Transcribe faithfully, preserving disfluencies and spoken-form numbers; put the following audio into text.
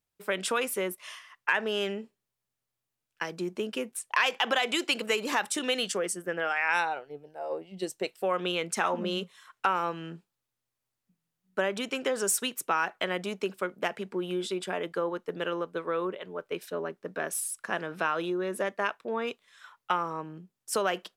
different choices. I mean, I do think it's, I, but I do think if they have too many choices, then they're like, I don't even know. You just pick for me and tell mm-hmm. me. Um, but I do think there's a sweet spot. And I do think for that people usually try to go with the middle of the road and what they feel like the best kind of value is at that point. Um, so like